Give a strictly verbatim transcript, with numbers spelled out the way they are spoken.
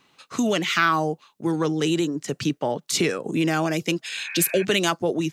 who and how we're relating to people too, you know? And I think just opening up what we